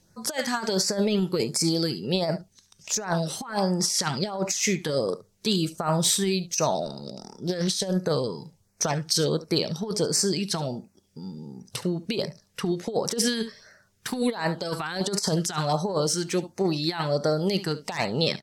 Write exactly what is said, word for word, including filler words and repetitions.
在他的生命轨迹里面转换想要去的地方是一种人生的转折点，或者是一种嗯突变突破，就是突然的反正就成长了，或者是就不一样了的那个概念。